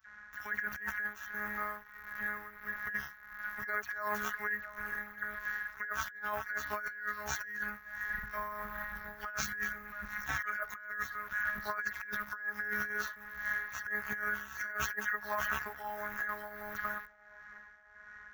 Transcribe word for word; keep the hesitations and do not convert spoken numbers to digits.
We can take this and uh, yeah, we, we, we, we got a challenge this week. We have seen how they play here all season. Uh, last season, for that matter, so a lot of these kids are brand new to this. And, you know, they've seen triple option football in a long, long time.